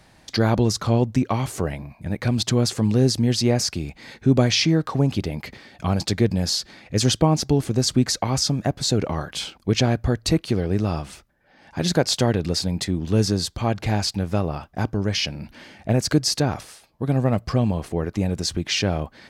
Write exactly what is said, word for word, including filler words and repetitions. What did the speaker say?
Drabble is called The Offering, and it comes to us from Liz Mierzejewski, who by sheer coinkydink, honest to goodness, is responsible for this week's awesome episode art, which I particularly love. I just got started listening to Liz's podcast novella, Apparition, and it's good stuff. We're going to run a promo for it at the end of this week's show,